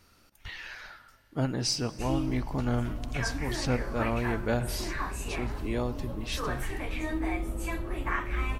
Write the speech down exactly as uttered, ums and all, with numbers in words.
من استقبال می کنم از فرصت برای بحث جزئیات بیشتر.